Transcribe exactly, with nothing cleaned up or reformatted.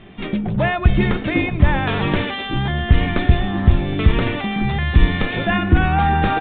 Where would you be now?